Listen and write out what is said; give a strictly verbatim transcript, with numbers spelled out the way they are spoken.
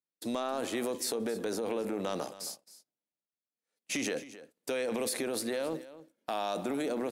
má život v sobě bez ohledu na nás. Čiže to je obrovský rozdíl. A druhý obrovský